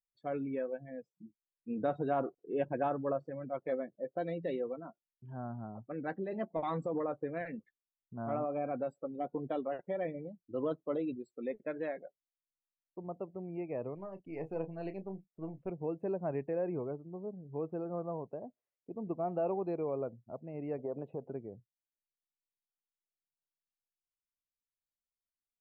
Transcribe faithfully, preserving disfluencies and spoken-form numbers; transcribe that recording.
छड़ लिए हुए हैं, दस हजार, एक हजार बड़ा सीमेंट रखे हुए हैं, ऐसा नहीं चाहिए होगा ना। हाँ हाँ अपन रख लेंगे पाँच सौ बड़ा सीमेंट, छड़ हाँ। वगैरह दस पंद्रह कुंटल रखे रहेंगे, जरूरत पड़ेगी जिसको लेकर जाएगा। तो मतलब तुम ये कह रहे हो ना कि ऐसे रखना, लेकिन तुम तुम फिर होलसेलर, हाँ रिटेलर ही होगा तुम तो। फिर होलसेलर का मतलब होता है कि तुम दुकानदारों को दे रहे हो अलग, अपने एरिया के, अपने क्षेत्र के।